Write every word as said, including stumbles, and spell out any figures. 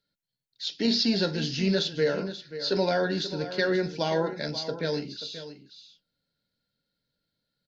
Species of this genus bear similarities to the carrion flower and Staples.